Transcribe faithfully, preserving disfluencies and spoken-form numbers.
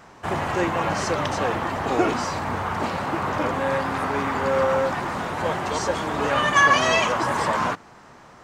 fifteen under seventeen boys, and then we were second in the under twenty-one.